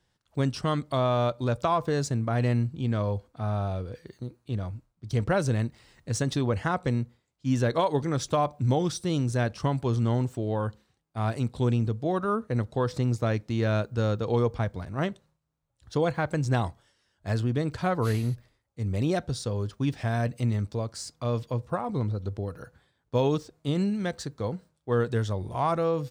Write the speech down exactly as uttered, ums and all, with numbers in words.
when Trump uh, left office and Biden, you know, uh, you know, became president, essentially what happened, he's like, oh, we're going to stop most things that Trump was known for, uh, including the border and, of course, things like the uh, the the oil pipeline, right? So what happens now? As we've been covering in many episodes, we've had an influx of, of problems at the border, both in Mexico, where there's a lot of